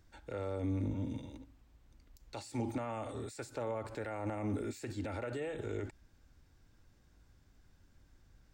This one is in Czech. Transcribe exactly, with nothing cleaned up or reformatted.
Um, ta smutná sestava, která nám sedí na hradě,